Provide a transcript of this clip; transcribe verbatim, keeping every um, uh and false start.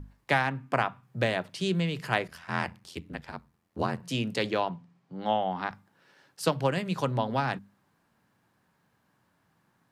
การปรับแบบที่ไม่มีใครคาดคิดนะครับว่าจีนจะยอมงอฮะส่งผลให้มีคนมองว่า